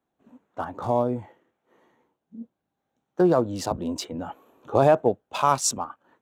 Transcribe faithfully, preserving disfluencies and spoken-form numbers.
大概都有二十年前啦。佢係一部 Pasma